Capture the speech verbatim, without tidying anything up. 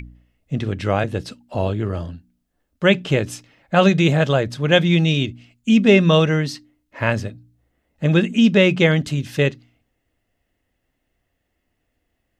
into a drive that's all your own. Brake kits, L E D headlights, whatever you need, eBay Motors has it. And with eBay Guaranteed Fit,